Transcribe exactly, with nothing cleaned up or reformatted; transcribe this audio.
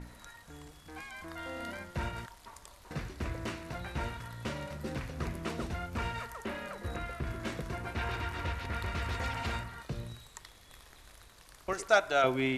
For start, uh, we